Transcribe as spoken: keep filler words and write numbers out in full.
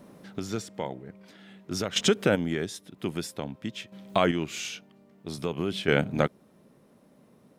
zespoły. Zaszczytem jest tu wystąpić, a już zdobycie na